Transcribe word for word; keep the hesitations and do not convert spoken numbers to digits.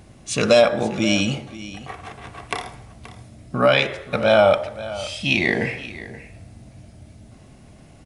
So that will be right about here.